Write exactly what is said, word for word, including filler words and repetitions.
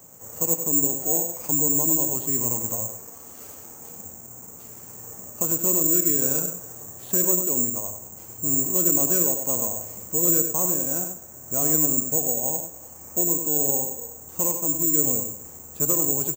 서로 편도 꼭 한번 만나보시기 바랍니다. 사실 저는 여기에 세 번째 옵니다. 음, 어제 낮에 왔다가 또 어제 밤에 야경을 보고 오늘 또 설악산 풍경을 제대로 보고 싶습니다.